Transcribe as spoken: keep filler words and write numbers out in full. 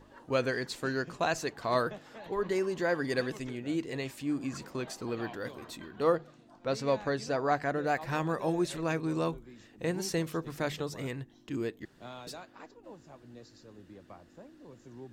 Whether it's for your classic car or daily driver, get everything you need in a few easy clicks delivered directly to your door. Best of all, prices at rock auto dot com are always reliably low, and the same for professionals and do it yourself. Uh, I don't know if that would necessarily be a bad thing, though, if the